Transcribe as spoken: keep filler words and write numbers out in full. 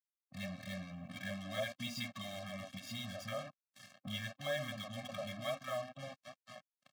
en, en, en lugar físico, en oficinas, ¿no? Y después me tocó un particular trabajo